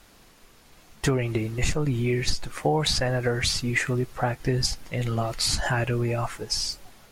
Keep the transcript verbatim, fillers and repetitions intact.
During the initial years, the four senators usually practiced in Lott's hideaway office.